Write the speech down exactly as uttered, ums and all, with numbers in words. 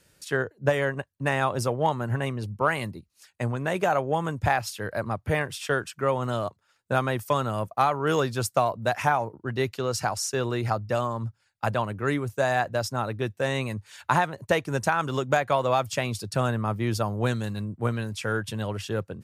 there now is a woman. Her name is Brandy. And when they got a woman pastor at my parents' church growing up that I made fun of, I really just thought that how ridiculous, how silly, how dumb. I don't agree with that. That's not a good thing. And I haven't taken the time to look back, although I've changed a ton in my views on women and women in the church and eldership. And